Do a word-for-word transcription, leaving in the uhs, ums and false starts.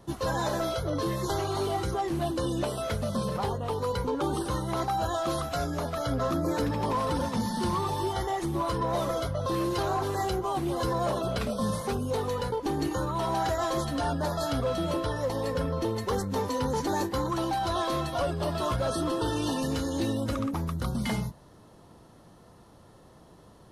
Para que tú lo sepas, que yo tengo mi amor. Tú tienes tu amor, yo tengo mi amor. Si ahora tú lloras, nada tengo que ver, pues tú tienes la culpa, hoy te toca sufrir.